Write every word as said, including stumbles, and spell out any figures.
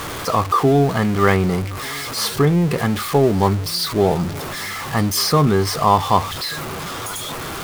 are cool and rainy, spring and fall months warm, and summers are hot.